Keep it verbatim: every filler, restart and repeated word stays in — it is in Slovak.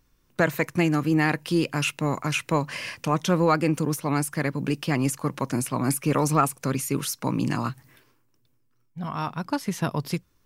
perfektnej novinárky až po, až po tlačovú agentúru Slovenskej republiky a neskôr po ten Slovenský rozhlas, ktorý si už spomínala. No a ako si sa ocitla